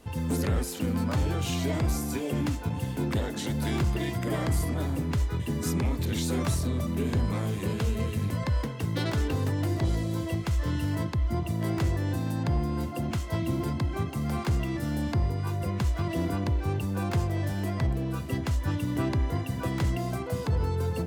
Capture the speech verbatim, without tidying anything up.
Здравствуй, мое счастье, как же ты прекрасна, смотришься в себе моей.